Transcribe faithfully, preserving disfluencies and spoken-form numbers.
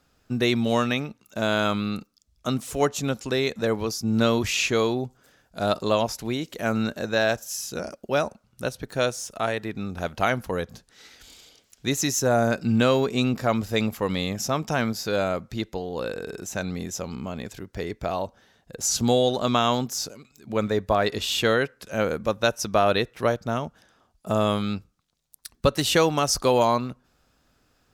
Monday morning. Um, unfortunately, there was no show uh, last week, and that's, uh, well, that's because I didn't have time for it. This is a no-income thing for me. Sometimes uh, people uh, send me some money through PayPal, small amounts when they buy a shirt, uh, but that's about it right now. Um, but the show must go on.